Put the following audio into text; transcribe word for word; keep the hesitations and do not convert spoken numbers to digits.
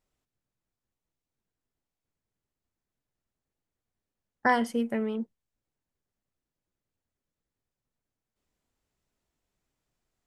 Ah, sí, también.